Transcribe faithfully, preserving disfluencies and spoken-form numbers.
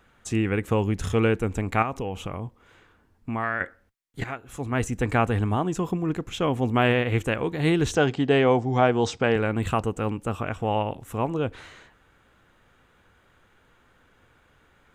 Zie, weet ik veel, Ruud Gullit en Ten Kate of zo. Maar ja, volgens mij is die Ten Kate helemaal niet zo'n moeilijke persoon. Volgens mij heeft hij ook een hele sterke idee over hoe hij wil spelen. En die gaat dat dan toch echt wel veranderen.